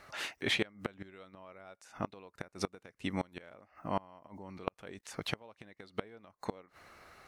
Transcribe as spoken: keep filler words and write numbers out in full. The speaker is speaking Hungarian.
és ilyen belülről narrált a dolog, tehát ez a detektív mondja el a, a gondolatait. Hogyha valakinek ez bejön, akkor